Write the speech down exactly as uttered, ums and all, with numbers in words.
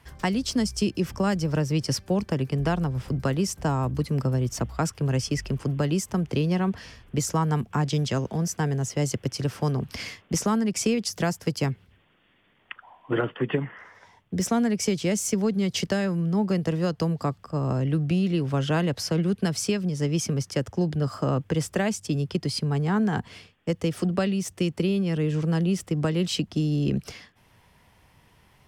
О личности и вкладе в развитие спорта легендарного футболиста будем говорить с абхазским российским футболистом, тренером Бесланом Аджинджал. Он с нами на связи по телефону. Беслан Алексеевич, здравствуйте. Здравствуйте. Беслан Алексеевич, я сегодня читаю много интервью о том, как э, любили, уважали абсолютно все, вне зависимости от клубных э, пристрастий, Никиту Симоняна. Это и футболисты, и тренеры, и журналисты, и болельщики, и